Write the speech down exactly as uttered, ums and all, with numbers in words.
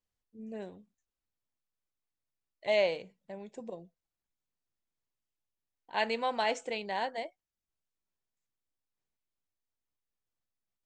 Não. É, é muito bom. Anima mais treinar, né?